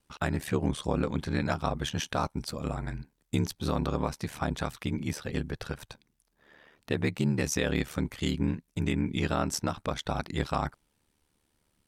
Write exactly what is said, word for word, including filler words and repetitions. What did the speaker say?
eine Führungsrolle unter den arabischen Staaten zu erlangen, insbesondere was die Feindschaft gegen Israel betrifft. Der Beginn der Serie von Kriegen, in denen Irans Nachbarstaat Irak